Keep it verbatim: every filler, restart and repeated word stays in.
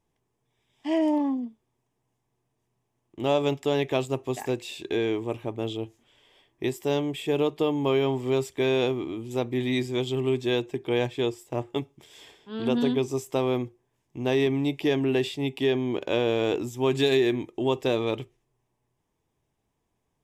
No, ewentualnie każda postać y, w Warhammerze. Jestem sierotą, moją wioskę zabili zwierzę ludzie, tylko ja się ostałem. Mhm. Dlatego zostałem najemnikiem, leśnikiem, e, złodziejem, whatever.